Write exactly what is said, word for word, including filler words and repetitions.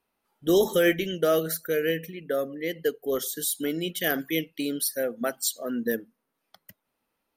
Though herding dogs currently dominate the courses, many champion teams have mutts on them.